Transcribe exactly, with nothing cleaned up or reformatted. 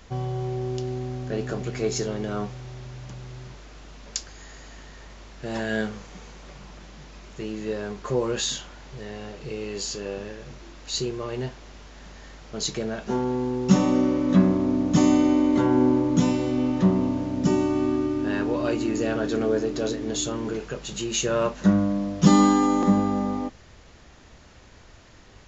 Very complicated, I know. Uh, the um, chorus uh, is uh, C minor. Once again, that uh, what I do then, I don't know whether it does it in the song, but it up to G sharp.